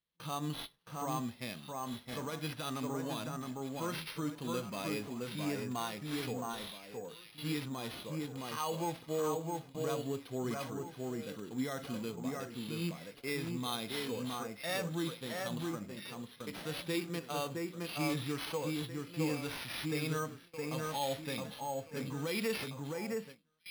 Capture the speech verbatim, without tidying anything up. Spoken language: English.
comes from Him. From Him. The Register number one. Number one. First truth to live by is He is my source. He is my source. He is my powerful, revelatory truth. We are to live by. We are to live by. He is my source. Everything comes from Him. It's the statement of He is your source. He is the sustainer of all things. The greatest, the greatest.